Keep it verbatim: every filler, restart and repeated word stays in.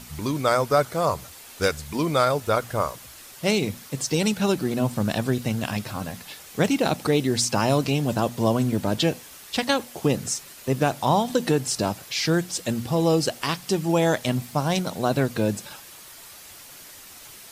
Blue Nile dot com. That's Blue Nile dot com. Hey, it's Danny Pellegrino from Everything Iconic. Ready to upgrade your style game without blowing your budget? Check out Quince. They've got all the good stuff, shirts and polos, activewear, and fine leather goods,